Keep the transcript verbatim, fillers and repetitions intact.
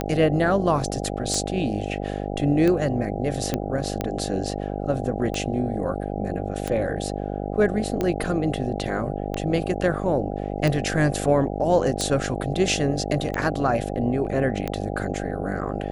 It had now lost its prestige to new and magnificent residences of the rich New York men of affairs, who had recently come into the town to make it their home and to transform all its social conditions and to add life and new energy to the country around.